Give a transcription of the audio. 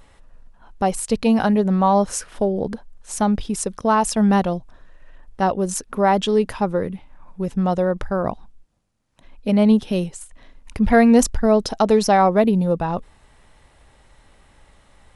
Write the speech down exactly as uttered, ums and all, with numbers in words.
by sticking under the mollusk's fold some piece of glass or metal that was gradually covered with mother-of-pearl. In any case, comparing this pearl to others I already knew about,